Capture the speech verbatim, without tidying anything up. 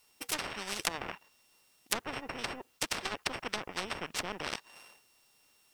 It's just who we are. Representation, it's not just about race or gender.